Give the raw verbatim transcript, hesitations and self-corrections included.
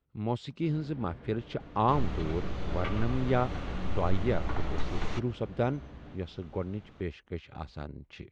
موسیقی ہٕنٛزٕ محفِلہٕ چھےٚ عام طور ورنم یا دُعایہ پٲٹھۍ شروع سپدان، یوٚسہٕ گۄدٕنٕچ پیشکش آسان چھِ۔